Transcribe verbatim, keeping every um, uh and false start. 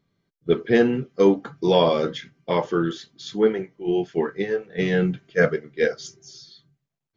The Pin Oak Lodge offers swimming pool for in- and cabin guests.